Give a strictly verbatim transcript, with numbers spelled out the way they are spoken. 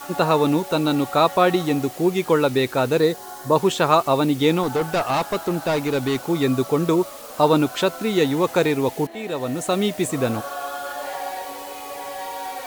ಅಂತಹವನು ತನ್ನನ್ನು ಕಾಪಾಡಿ ಎಂದು ಕೂಗಿಕೊಳ್ಳಬೇಕಾದರೆ ಬಹುಶಃ ಅವನಿಗೇನೋ ದೊಡ್ಡ ಆಪತ್ತುಂಟಾಗಿರಬೇಕು ಎಂದುಕೊಂಡು ಅವನು ಕ್ಷತ್ರಿಯ ಯುವಕರಿರುವ ಕುಟೀರವನ್ನು ಸಮೀಪಿಸಿದನು.